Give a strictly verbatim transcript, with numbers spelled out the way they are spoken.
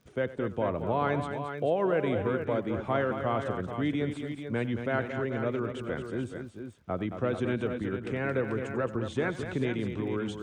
affect their bottom lines, already hurt by the higher cost of ingredients, manufacturing, and other expenses. Uh, the president of Beer Canada, which represents Canadian brewers,